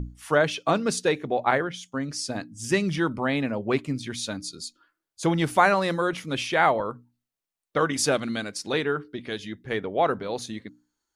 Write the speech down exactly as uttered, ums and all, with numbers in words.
fresh, unmistakable Irish Spring scent zings your brain and awakens your senses. So when you finally emerge from the shower thirty-seven minutes later, because you pay the water bill so you can